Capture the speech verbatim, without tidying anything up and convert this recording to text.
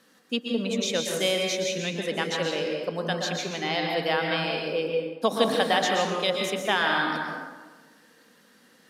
טיפ למישהו שעושה איזשהו שינוי כזה, גם של כמות האנשים שהוא מנהל, וגם תוכן חדש שלא מכיר, איך עושים את